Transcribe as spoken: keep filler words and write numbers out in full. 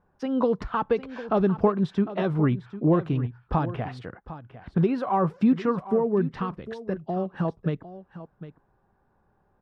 single topic of importance to every working podcaster. So these are future-forward topics that all help make